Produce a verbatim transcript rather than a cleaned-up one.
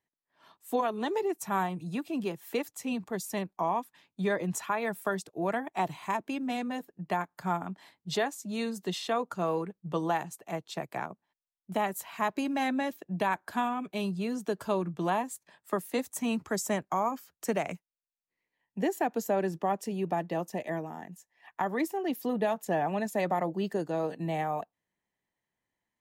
For a limited time, you can get fifteen percent off your entire first order at happy mammoth dot com. Just use the show code BLESSED at checkout. That's happy mammoth dot com and use the code BLESSED for fifteen percent off today. This episode is brought to you by Delta Airlines. I recently flew Delta, I want to say about a week ago now.